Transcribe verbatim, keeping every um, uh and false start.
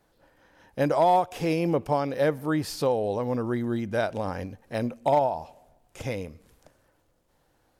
And awe came upon every soul. I want to reread that line. And awe came.